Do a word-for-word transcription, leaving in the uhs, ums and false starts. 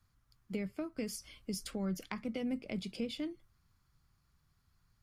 Their focus is towards academic education.